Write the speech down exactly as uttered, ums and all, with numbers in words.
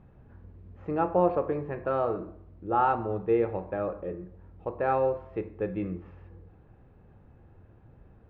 Singapore Shopping Centre La Mode Hotel and Hotel Citadines